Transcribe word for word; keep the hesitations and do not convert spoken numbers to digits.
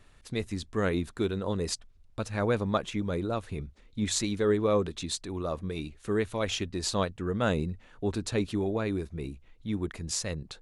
Smith is brave, good and honest, but however much you may love him, you see very well that you still love me, for if I should decide to remain, or to take you away with me, you would consent.